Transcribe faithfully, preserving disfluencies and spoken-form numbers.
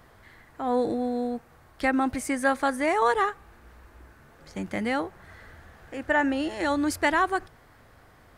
O, o que a irmã precisa fazer é orar. Você entendeu? E para mim, eu não esperava